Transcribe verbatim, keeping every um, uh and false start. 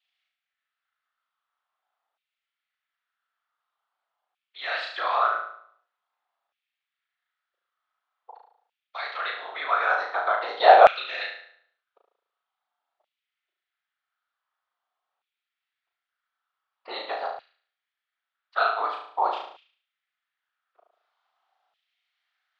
Yes जौहर, भाई थोड़ी movie वगैरह देखना काटे क्या अगर तुझे। ठीक है चल चल पूछ पूछ।